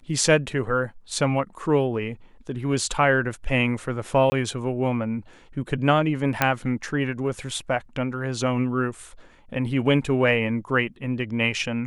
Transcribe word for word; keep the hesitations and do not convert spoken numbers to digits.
He said to her, somewhat cruelly, that he was tired of paying for the follies of a woman who could not even have him treated with respect under his own roof, and he went away in great indignation.